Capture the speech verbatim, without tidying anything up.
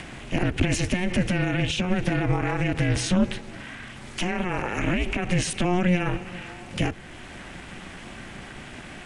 el presidente de la región de la Moravia del Sur, tierra rica de historia, de